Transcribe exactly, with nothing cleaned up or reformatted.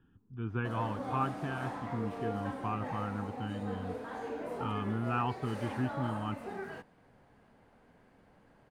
the Zagaholic podcast. You can get it on Spotify and everything. And, um, and I also just recently launched